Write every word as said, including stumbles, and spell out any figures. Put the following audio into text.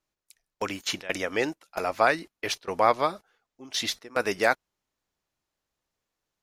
Originàriament a la vall es trobava un sistema de llacs.